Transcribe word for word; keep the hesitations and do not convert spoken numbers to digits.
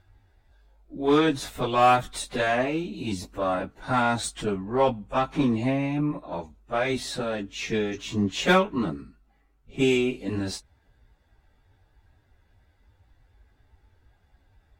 Words for Life today is by Pastor Rob Buckingham of Bayside Church in Cheltenham, here in the